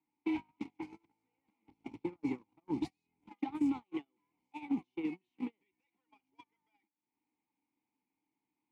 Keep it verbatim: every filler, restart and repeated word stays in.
Here are your hosts, John Mino and Jim Smith.